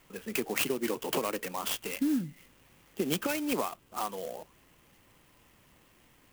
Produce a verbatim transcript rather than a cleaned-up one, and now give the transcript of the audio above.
ですね、結構広々と取られてまして、うん、でにかいにはあの